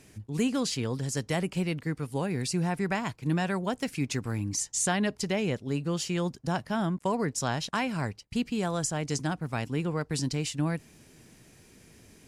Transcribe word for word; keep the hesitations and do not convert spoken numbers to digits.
Legal Shield has a dedicated group of lawyers who have your back, no matter what the future brings. Sign up today at LegalShield.com forward slash iHeart. P P L S I does not provide legal representation or...